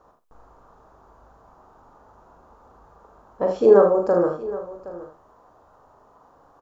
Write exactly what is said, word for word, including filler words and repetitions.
афина вот она